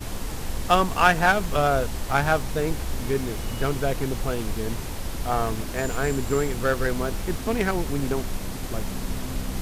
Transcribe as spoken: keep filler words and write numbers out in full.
Um, I have, uh, I have, thank goodness, jumped back into playing again, um, and I am enjoying it very, very much. It's funny how when you don't, like,